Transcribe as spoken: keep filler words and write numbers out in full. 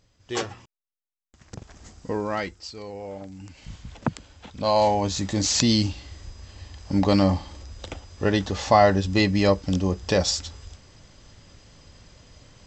there. Alright, so um, now as you can see, I'm gonna ready to fire this baby up and do a test.